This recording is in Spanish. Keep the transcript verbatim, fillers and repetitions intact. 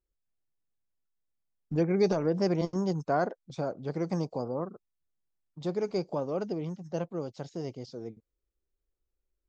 Yo creo que tal vez deberían intentar, o sea, yo creo que en Ecuador, yo creo que Ecuador debería intentar aprovecharse de que eso, de